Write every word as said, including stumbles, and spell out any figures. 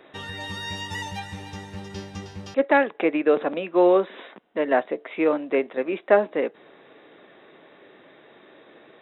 ¿Qué tal, queridos amigos de la sección de entrevistas de